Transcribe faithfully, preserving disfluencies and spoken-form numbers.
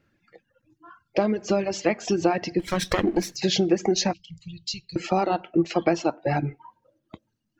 Damit soll das wechselseitige Verständnis zwischen Wissenschaft und Politik gefördert und verbessert werden.